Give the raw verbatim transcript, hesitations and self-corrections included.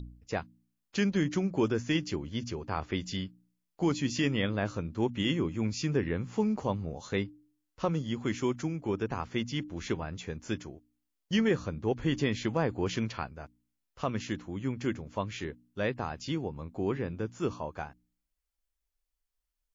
架。针对中国的 C 九一九 大飞机，过去些年来很多别有用心的人疯狂抹黑，他们一会说中国的大飞机不是完全自主，因为很多配件是外国生产的，他们试图用这种方式来打击我们国人的自豪感。